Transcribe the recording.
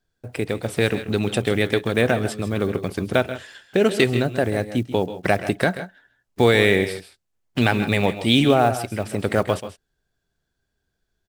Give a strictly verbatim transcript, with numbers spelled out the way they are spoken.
que tengo que hacer de mucha teoría, tengo que leer, a veces no me logro concentrar. Pero si es una tarea tipo práctica, pues me, me motiva, si- no siento que va a pasar